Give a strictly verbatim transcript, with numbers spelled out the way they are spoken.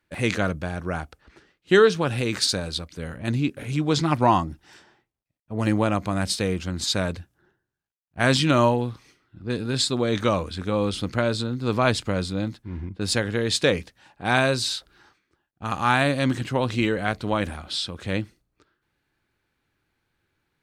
Haig got a bad rap. Here is what Haig says up there, and he, he was not wrong when he went up on that stage and said, as you know, th- this is the way it goes. It goes from the president to the vice president mm-hmm. to the secretary of state. As uh, I am in control here at the White House, okay?